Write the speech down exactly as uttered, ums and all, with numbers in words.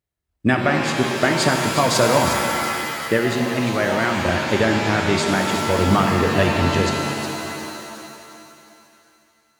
Now banks, banks have to pass that on. There isn't any way around that. They don't have this magic pot of money that they can just